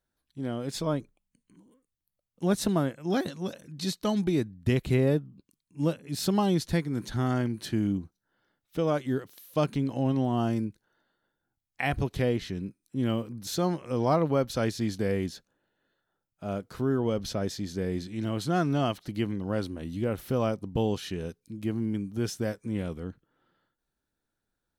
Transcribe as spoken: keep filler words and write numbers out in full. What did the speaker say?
You know, it's like, let somebody, let, let just don't be a dickhead. Let somebody's taking the time to fill out your fucking online application. You know, some, a lot of websites these days, uh, career websites these days, you know, it's not enough to give them the resume. You got to fill out the bullshit, give them this, that, and the other.